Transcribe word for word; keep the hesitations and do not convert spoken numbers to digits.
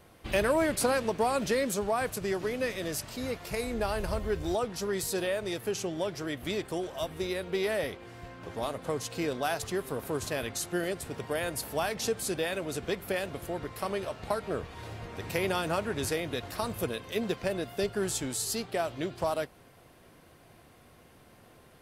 And earlier tonight, LeBron James arrived to the arena in his Kia K nine hundred luxury sedan, the official luxury vehicle of the N B A. LeBron approached Kia last year for a first-hand experience with the brand's flagship sedan and was a big fan before becoming a partner. The K nine hundred is aimed at confident, independent thinkers who seek out new products